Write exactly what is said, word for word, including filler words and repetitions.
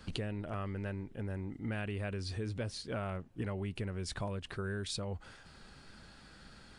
weekend, um, and then and then Matty had his his best uh, you know weekend of his college career. So